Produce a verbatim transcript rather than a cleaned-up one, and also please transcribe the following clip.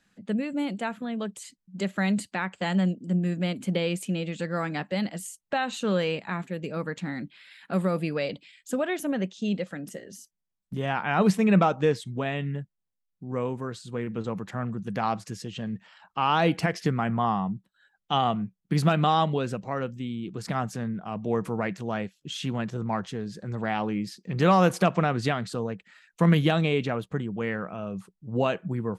The movement definitely looked different back then than the movement today's teenagers are growing up in, especially after the overturn of Roe v. Wade. So what are some of the key differences? Yeah, I was thinking about this when Roe versus Wade was overturned with the Dobbs decision. I texted my mom um, because my mom was a part of the Wisconsin uh, Board for Right to Life. She went to the marches and the rallies and did all that stuff when I was young. So like from a young age, I was pretty aware of what we were